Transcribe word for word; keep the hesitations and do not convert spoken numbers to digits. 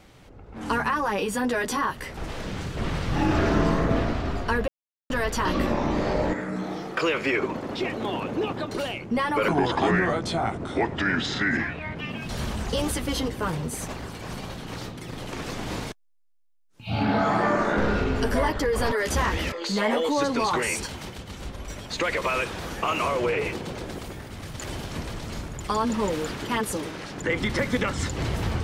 Our ally is under attack. Our base is under attack. Clear view. Jetmon, no complaint. Nanocore under attack. What do you see? Insufficient funds. A collector is under attack. Nanocore lost. Screened. Striker pilot, on our way. On hold. Cancel. They've detected us.